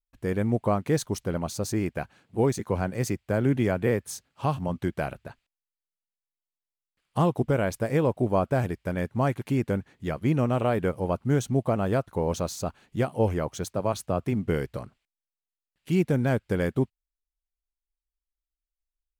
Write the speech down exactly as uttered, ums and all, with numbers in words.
teidän mukaan keskustelemassa siitä, voisiko hän esittää Lydia Deetz-hahmon tytärtä. Alkuperäistä elokuvaa tähdittäneet Mike Keaton ja Winona Ryder ovat myös mukana jatko-osassa ja ohjauksesta vastaa Tim Burton. Keaton näyttelee tut-